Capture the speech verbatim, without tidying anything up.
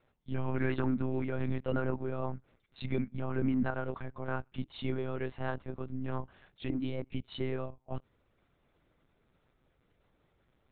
열흘 정도 여행을 떠나려고요. 지금 여름인 나라로 갈 거라 비치웨어를 사야 되거든요. 준디의 비치웨어 어